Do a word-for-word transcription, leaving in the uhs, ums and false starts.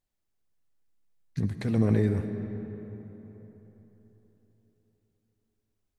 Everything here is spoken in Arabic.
بيتكلم عن ايه ده؟